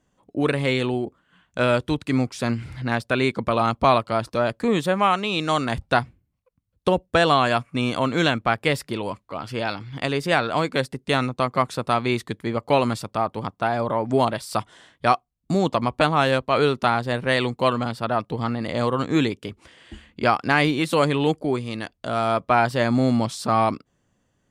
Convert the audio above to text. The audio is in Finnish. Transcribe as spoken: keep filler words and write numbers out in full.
urheilututkimuksen näistä liigapelaajan palkaista. Ja kyllä se vaan niin on, että top-pelaajat niin on ylempää keskiluokkaa siellä. Eli siellä oikeasti tienataan kaksisataaviisikymmentä kolmesataatuhatta euroa vuodessa ja muutama pelaaja jopa yltää sen reilun kolmesataatuhatta euron ylikin. Ja näihin isoihin lukuihin ö, pääsee muun muassa